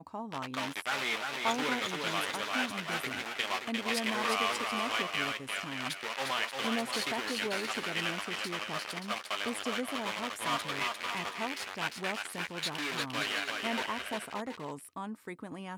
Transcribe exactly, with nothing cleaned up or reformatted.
call volumes. All of our agents are currently busy, and we are not able to connect with you at this time. The most effective way to get an answer to your question is to visit our help center at help dot wealth simple dot com and access articles on frequently asked